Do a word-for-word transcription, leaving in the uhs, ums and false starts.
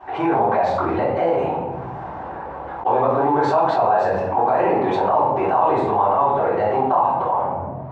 Hirmukäskyille ei. Olivatko juuri saksalaiset muka erityisen alttiita alistumaan auktoriteetin tahtoon?